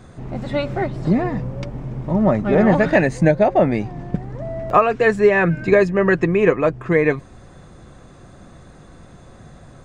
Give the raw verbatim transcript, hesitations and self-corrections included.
It's the twenty-first. Yeah. Oh my goodness, that kind of snuck up on me. Oh look, there's the, um, do you guys remember at the meetup? Look, creative